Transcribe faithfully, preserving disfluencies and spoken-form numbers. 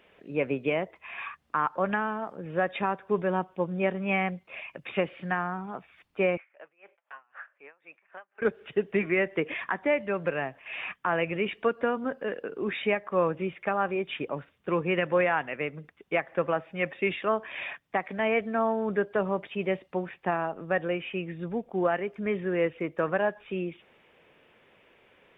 je vidět. A ona z začátku byla poměrně přesná v těch větách. Jo? Říkala prostě ty věty. A to je dobré. Ale když potom uh, už jako získala větší ostruhy, nebo já nevím, jak to vlastně přišlo, tak najednou do toho přijde spousta vedlejších zvuků a rytmizuje si to, vrací